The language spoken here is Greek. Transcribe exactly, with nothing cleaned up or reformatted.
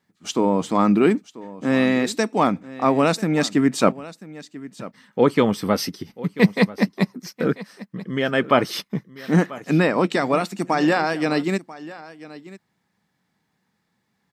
στο, στο Android. Στο, στο ε, Android. Step one. Ε, αγοράστε, step μια συσκευή της Apple. Αγοράστε μια συσκευή της Apple. Όχι όμως τη βασική. Όχι όμως τη βασική. Μία να υπάρχει. Ναι, όχι, αγοράστε και παλιά για να γίνει παλιά για να γίνει.